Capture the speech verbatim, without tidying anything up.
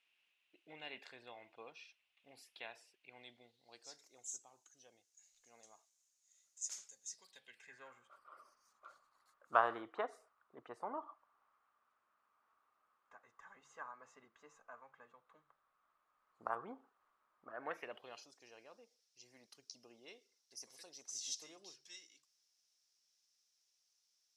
on a les trésors en poche, on se casse et on est bon, on récolte et on se parle plus jamais, parce que j'en ai marre. C'est quoi que t'appelles trésor juste? Bah les pièces, les pièces en or. T'as, t'as réussi à ramasser les pièces avant que l'avion tombe? Bah oui. Bah moi c'est la première chose que j'ai regardée. J'ai vu les trucs qui brillaient et c'est pour ça que j'ai pris le pistolet rouge.